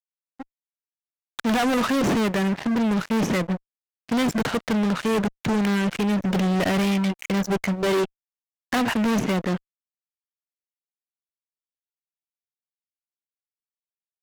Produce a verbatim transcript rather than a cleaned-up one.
لا، ملوخية سادة، أنا بحب الملوخية سادة. في ناس بتحط الملوخية بالتونة، في ناس بالأرانب، في ناس بالجمبري. أنا بحبها سادة.